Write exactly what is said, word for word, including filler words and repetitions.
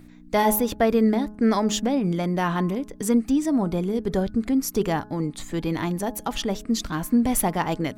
Da es sich bei den Märkten um Schwellenländer handelt, sind diese Modelle bedeutend günstiger und für den Einsatz auf schlechten Straßen besser geeignet.